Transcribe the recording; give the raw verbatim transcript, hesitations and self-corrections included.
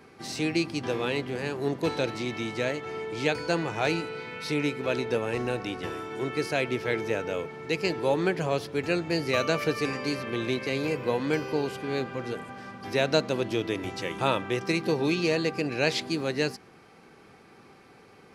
सीढ़ी की दवाएं जो हैं उनको तरजीह दी जाए, यकदम हाई सीढ़ी वाली दवाएं ना दी जाएं, उनके साइड इफ़ेक्ट ज़्यादा हो। देखें, गवर्नमेंट हॉस्पिटल में ज़्यादा फैसिलिटीज़ मिलनी चाहिए, गवर्नमेंट को उसके ऊपर ज़्यादा तवज्जो देनी चाहिए। हाँ, बेहतरी तो हुई है, लेकिन रश की वजह से